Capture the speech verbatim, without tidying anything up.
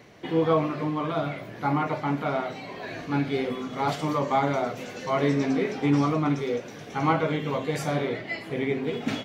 ఎక్కువగా ఉండటం వల్ల టమాటా పంట మనకి రాష్ట్రంలో బాగా పాడైందండి. దీనివల్ల మనకి టమాటా రేటు ఒకేసారి పెరిగింది.